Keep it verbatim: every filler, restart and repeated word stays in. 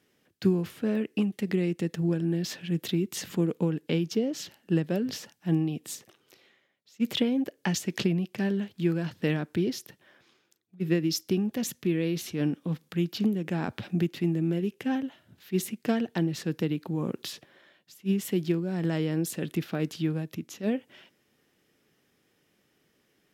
to offer integrated wellness retreats for all ages, levels, and needs. She trained as a clinical yoga therapist with the distinct aspiration of bridging the gap between the medical, physical, and esoteric worlds. She is a Yoga Alliance certified yoga teacher.